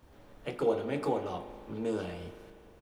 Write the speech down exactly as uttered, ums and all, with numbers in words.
ไอ้โกรธอะไม่โกรธหรอกมันเหนื่อย